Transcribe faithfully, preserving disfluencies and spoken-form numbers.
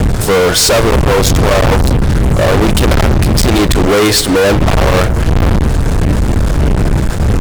for seven of those twelve. Uh, we cannot continue to waste manpower